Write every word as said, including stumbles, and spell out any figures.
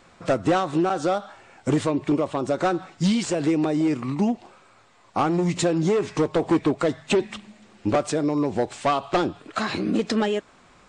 tadiavinaza rehefa mitondra fanjakana iza le mahery lo anohitra ny hevitro ataoko eto kaikiketo mba tsy hanaonaovako fahatany ka mety mahery